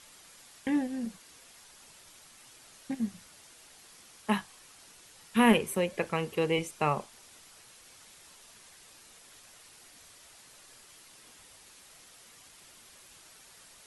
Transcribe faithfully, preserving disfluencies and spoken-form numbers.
うんうん。うん。あ、はい、そういった環境でした。